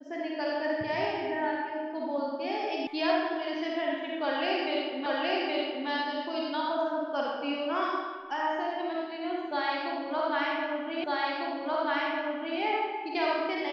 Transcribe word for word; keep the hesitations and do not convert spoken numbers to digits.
से निकल कर के आई और इधर आके उसको बोलती है एक यार तू मेरे से फ्रेंडशिप कर ले मेरे मेरे मैं तेरे को इतना पसंद करती हूँ ना। ऐसे ऐसे मछली ने उस गाय को बोला, गाय बोल रही है कि क्या बोलती है नहीं